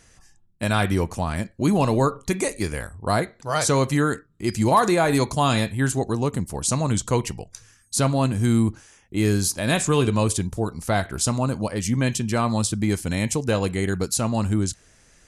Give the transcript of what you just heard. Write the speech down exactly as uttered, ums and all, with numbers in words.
an ideal client. We want to work to get you there, right? Right. So if you're if you are the ideal client, here's what we're looking for. Someone who's coachable. Someone who is, and that's really the most important factor. Someone, that, as you mentioned, John, wants to be a financial delegator, but someone who is